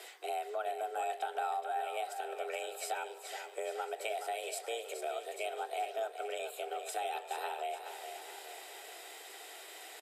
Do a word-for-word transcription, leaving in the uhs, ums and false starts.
Både bemötande av gästen och publiksam, hur man beter sig i speakerbåset genom att äga upp publiken och säga att det här är